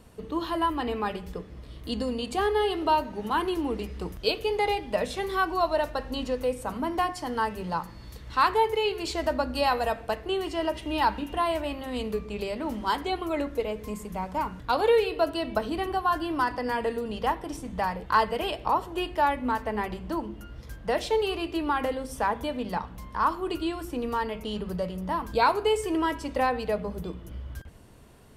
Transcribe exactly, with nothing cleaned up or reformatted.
ಕುತೂಹಲ ಮನೆ ಮಾಡಿತ್ತು. ಇದು ನಿಜಾನಾ ಎಂಬ ಗುಮಾನಿ ಮೂಡಿತ್ತು. ಏಕೆಂದರೆ ದರ್ಶನ್ ಹಾಗೂ ಅವರ ಪತ್ನಿ ಜೊತೆ ಸಂಬಂಧ ಚೆನ್ನಾಗಿಲ್ಲ. ಹಾಗಾದ್ರೆ ಈ ವಿಷಯದ ಬಗ್ಗೆ ಅವರ ಪತ್ನಿ ವಿಜಯಲಕ್ಷ್ಮಿಯ ಅಭಿಪ್ರಾಯವೇನು ಎಂದು ತಿಳಿಯಲು ಮಾಧ್ಯಮಗಳು ಪ್ರಯತ್ನಿಸಿದಾಗ ಅವರು ಈ ಬಗ್ಗೆ ಬಹಿರಂಗವಾಗಿ ಮಾತನಾಡಲು ನಿರಾಕರಿಸಿದ್ದಾರೆ. ಆದರೆ ಆಫ್ ದಿ ಕಾರ್ಡ್ ಮಾತನಾಡಿದ್ದು, ದರ್ಶನ್ ಈ ರೀತಿ ಮಾಡಲು ಸಾಧ್ಯವಿಲ್ಲ. ಆ ಹುಡುಗಿಯು ಸಿನಿಮಾ ನಟಿ ಇರುವುದರಿಂದ ಯಾವುದೇ ಸಿನಿಮಾ ಚಿತ್ರವಿರಬಹುದು.